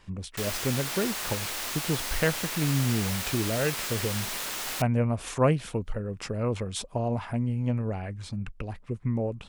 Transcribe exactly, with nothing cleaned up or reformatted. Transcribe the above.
and was dressed in a greatcoat, which was perfectly new and too large for him, and in a frightful pair of trousers, all hanging in rags and black with mud.